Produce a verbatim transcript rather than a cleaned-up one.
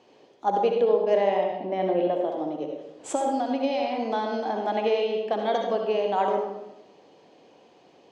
ಅದು ಬಿಟ್ಟು ಬೇರೆ ಇನ್ನೇನು ಇಲ್ಲ ಸರ್ ನನಗೆ. ಸರ್ ನನಗೆ ನನ್ನ ನನಗೆ ಈ ಕನ್ನಡದ ಬಗ್ಗೆ ನಾಡು